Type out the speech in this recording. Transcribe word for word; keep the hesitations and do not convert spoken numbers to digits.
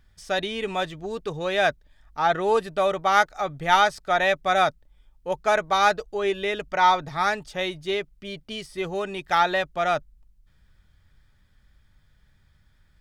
शरीर मजबूत होयत आ रोज दौड़बाक अभ्यास करय पड़त, ओकर बाद ओहि लेल प्रावधान छै जे पीटी सेहो निकालय पड़त।